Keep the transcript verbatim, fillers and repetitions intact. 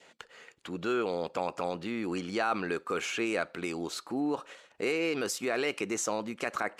Tous deux ont entendu William le cocher appeler au secours, et M. Halleck est descendu quatre à quatre.